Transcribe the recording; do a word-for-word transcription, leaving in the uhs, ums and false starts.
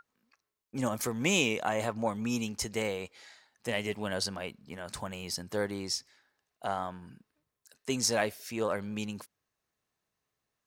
you know, and for me, I have more meaning today than I did when I was in my, you know, twenties and thirties. Um, things that I feel are meaningful